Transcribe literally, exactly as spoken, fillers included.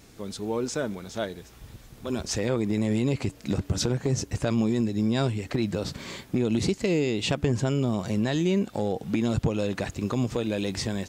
con su bolsa en Buenos Aires. Bueno, si hay algo que tiene bien es que los personajes están muy bien delineados y escritos. Digo, ¿lo hiciste ya pensando en alguien o vino después lo del casting? ¿Cómo fue la elección esta?